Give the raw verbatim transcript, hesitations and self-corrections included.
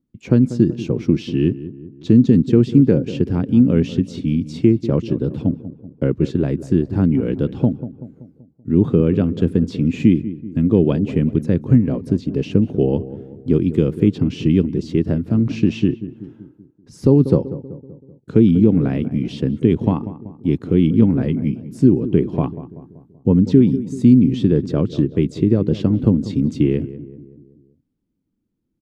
穿刺手术时，真正揪心的是他婴儿时期切脚趾的痛，而不是来自他女儿的痛。如何让这份情绪能够完全不再困扰自己的生活？有一个非常实用的协谈方式是 Sozo， 可以用来与神对话，也可以用来与自我对话。我们就以 C 女士的脚趾被切掉的伤痛情节